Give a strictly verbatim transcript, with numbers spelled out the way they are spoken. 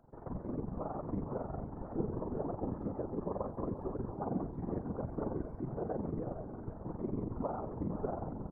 Informações sobre saúde, educação e cidadania.